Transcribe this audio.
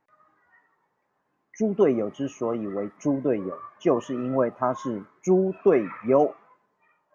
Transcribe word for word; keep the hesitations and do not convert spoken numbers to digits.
猪队友之所以为猪队友，就是因为他是猪队友。